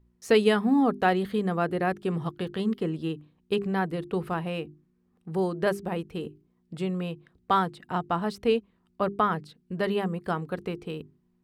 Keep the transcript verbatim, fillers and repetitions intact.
सय्याहों और तारीख़ी नवादिरात के मुहक़्क़िक़ीन के लिए एक नादिर तोहफ़ा है। वो दस भाई थे जिनमें पाँच अपाहज थे और पाँच दरिया में काम करते थे।